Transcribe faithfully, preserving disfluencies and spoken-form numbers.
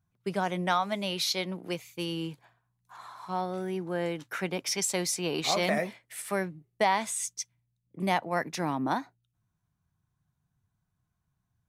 We got a nomination with the Hollywood Critics Association okay. for Best Network Drama.